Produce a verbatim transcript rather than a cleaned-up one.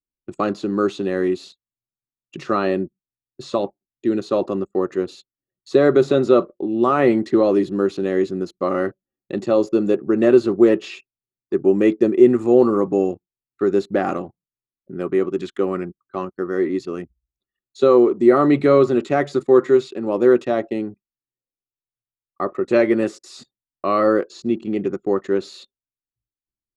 to find some mercenaries to try and assault, do an assault on the fortress. Cerebus ends up lying to all these mercenaries in this bar and tells them that Renetta's a witch that will make them invulnerable for this battle, and they'll be able to just go in and conquer very easily. So the army goes and attacks the fortress, and while they're attacking, our protagonists are sneaking into the fortress